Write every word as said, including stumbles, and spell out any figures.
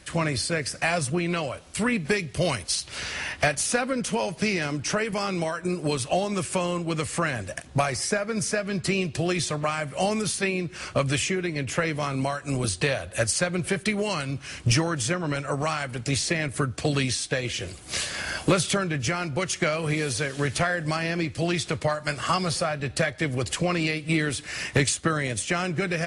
twenty-sixth as we know it. Three big points. At seven twelve p m, Trayvon Martin was on the phone with a friend. By seven seventeen, police arrived on the scene of the shooting and Trayvon Martin was dead. At seven fifty-one, George Zimmerman arrived at the Sanford police station. Let's turn to John Butchko. He is a retired Miami Police Department homicide detective with twenty-eight years experience. John, good to have